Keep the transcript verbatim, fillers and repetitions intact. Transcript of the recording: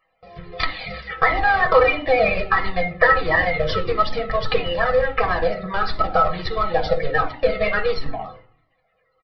Hay una corriente alimentaria en los últimos tiempos que gana cada vez más protagonismo en la sociedad, el veganismo.